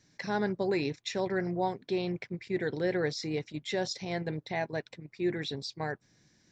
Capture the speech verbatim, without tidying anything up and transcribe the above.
common belief, children won't gain computer literacy if you just hand them tablet computers and smartphones.